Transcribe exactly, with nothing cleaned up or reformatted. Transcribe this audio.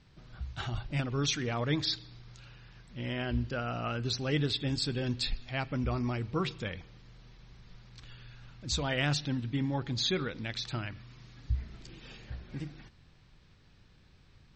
uh, anniversary outings. And uh, this latest incident happened on my birthday. And so I asked him to be more considerate next time.